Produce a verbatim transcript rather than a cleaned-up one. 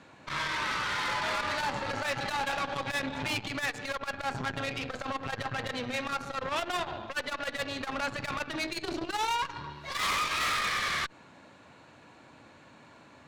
Selesai sudah dalam program Free Kimes Kira Pantas Matematik bersama pelajar-pelajar ni. Memang seronok pelajar-pelajar ni dan merasakan matematik itu sungguh